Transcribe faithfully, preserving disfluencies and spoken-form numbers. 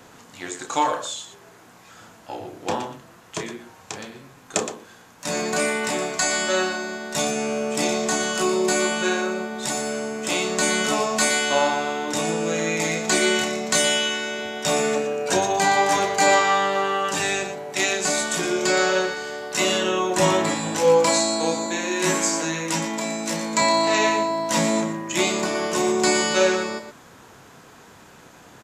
Here's the chorus. Oh, one, two, three, go. Jingle bells, jingle all the way. Oh, what fun it is to ride in a one-horse open sleigh. Hey, jingle bells.